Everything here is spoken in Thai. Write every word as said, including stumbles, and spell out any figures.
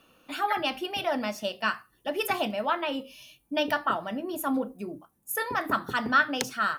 ถ้าวันนี้พี่ไม่เดินมาเช็คอะแล้วพี่จะเห็นไหมว่าในในกระเป๋ามันไม่มีสมุดอยู่ซึ่งมันสำคัญมากในฉาก